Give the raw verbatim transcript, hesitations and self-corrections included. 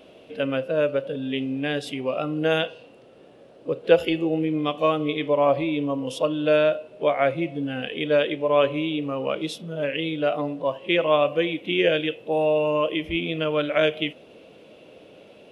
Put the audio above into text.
مثابة للناس وأمنا واتخذوا من مقام إبراهيم مصلى وعهدنا إلى إبراهيم وإسماعيل أن طهرا بيتي للطائفين والعاكفين